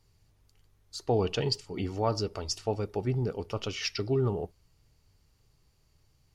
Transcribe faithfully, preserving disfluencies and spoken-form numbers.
Społeczeństwo i władze państwowe powinny otaczać szczególną opieką